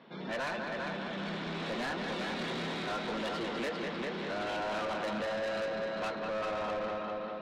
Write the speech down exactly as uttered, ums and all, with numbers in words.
merah dengan akomodasi kulit, lavender, purple,